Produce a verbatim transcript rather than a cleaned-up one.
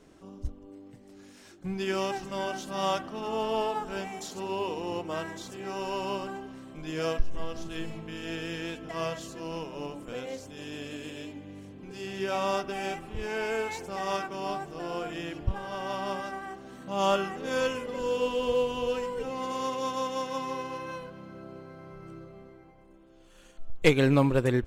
Dios nos acoge en su mansión, Dios nos invita a su festín, día de fiesta, gozo y paz. Aleluya. En el nombre del